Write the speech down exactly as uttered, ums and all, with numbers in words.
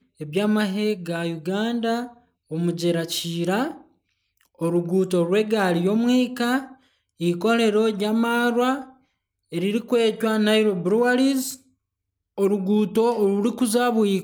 eby'amahe ga Uganda, omugyera Kiira, oruguuto rw'egaari y'omwika, ikorero ry'amaarwa eririkwetwa Nile Breweries, oruguuto orurikuza